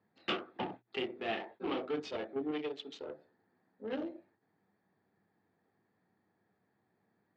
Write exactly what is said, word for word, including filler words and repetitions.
Take that. I'm on good side. Maybe we get some side. Really?